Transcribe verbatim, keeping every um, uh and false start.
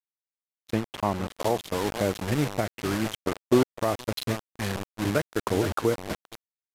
Saint Thomas also has many factories for food processing and electrical equipment.